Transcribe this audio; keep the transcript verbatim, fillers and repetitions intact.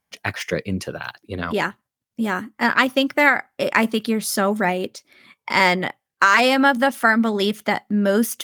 extra into that, you know? Yeah. Yeah. And I think there, I think you're so right. And I am of the firm belief that most